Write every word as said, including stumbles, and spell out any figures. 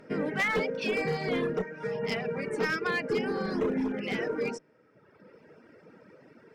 go back in every time I do, and every